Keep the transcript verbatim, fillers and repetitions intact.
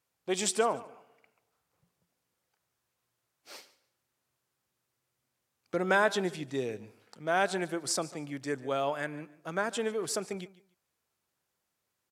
They just don't. But imagine if you did. Imagine if it was something you did well, and imagine if it was something you